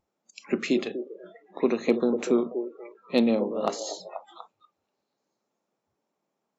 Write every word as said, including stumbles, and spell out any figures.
repeated could happen to any of us.